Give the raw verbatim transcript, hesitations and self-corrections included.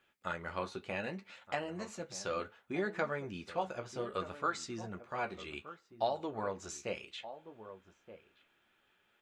I'm your host, Lucannon, and in this episode, we are covering the twelfth episode of the first season of Prodigy, All the World's a Stage.